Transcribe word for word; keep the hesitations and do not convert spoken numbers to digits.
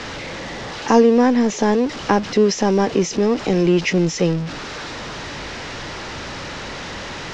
Aliman Hassan, Abdul Samad Ismail and Lee Choon Seng.